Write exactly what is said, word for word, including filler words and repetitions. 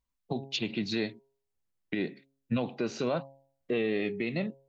çok çekici bir noktası var. Ee, benim